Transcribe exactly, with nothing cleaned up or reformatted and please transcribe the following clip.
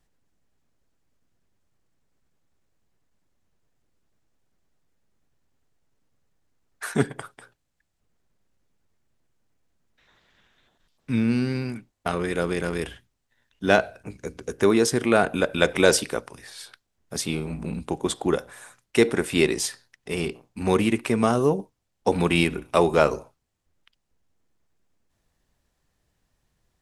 Mm, a ver, a ver, a ver. La, te voy a hacer la, la, la clásica, pues, así un, un poco oscura. ¿Qué prefieres? Eh, ¿morir quemado o morir ahogado?